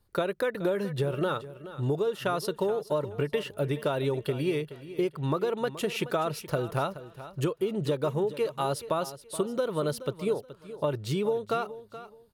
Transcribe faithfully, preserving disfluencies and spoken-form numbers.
करकटगढ़ झरना मुगल शासकों और ब्रिटिश अधिकारियों के लिए एक मगरमच्छ शिकार स्थल था, जो इन जगहों के आसपास सुंदर वनस्पतियों और जीवों का